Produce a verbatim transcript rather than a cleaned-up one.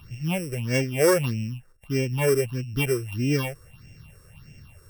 I don't know, warning to a motive of bitter zeal.